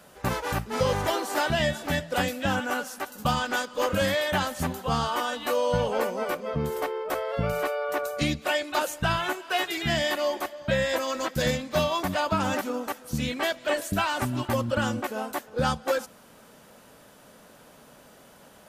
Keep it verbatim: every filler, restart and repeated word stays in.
Los González me traen ganas, van a correr a su vallo y traen bastante dinero, pero no tengo caballo. Si me prestas tu potranca, la pues